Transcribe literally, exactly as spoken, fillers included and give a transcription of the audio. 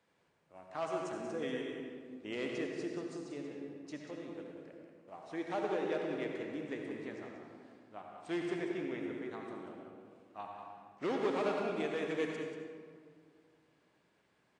啊，它是呈这连接接头之间的接头的一个路的，是吧？所以它这个压动点肯定在中线上，是吧？所以这个定位是非常重要的啊。如果它的痛点在这个